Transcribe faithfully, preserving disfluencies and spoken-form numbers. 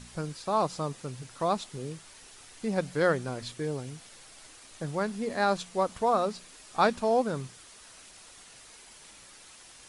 and saw something had crossed me, he had very nice feelings, and when he asked what 'twas, I told him.